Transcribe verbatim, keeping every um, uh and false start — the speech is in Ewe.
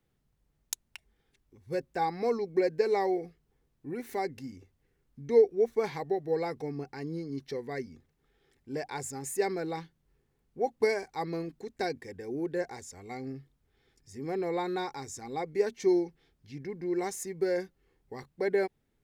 Ʋetamɔlugbledelawo, Rifagi, ɖo woƒe habɔbɔ la gɔme anyi nyitsɔ va yi. Le azã sia me la, wokpe ame ŋkuta geɖewo ɖe azã la ŋu. Zimenɔla na azã la bia tso dziɖuɖu la si be wòakpe ɖe